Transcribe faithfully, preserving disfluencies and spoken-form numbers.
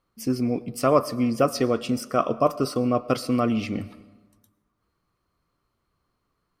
Stoicyzmu i cała cywilizacja łacińska oparte są na personalizmie